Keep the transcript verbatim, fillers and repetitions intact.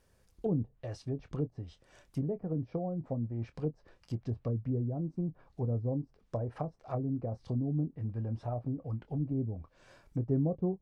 Und es wird spritzig. Die leckeren Schollen von W. Spritz gibt es bei Bier Jansen oder sonst bei fast allen Gastronomen in Wilhelmshaven und Umgebung. Mit dem Motto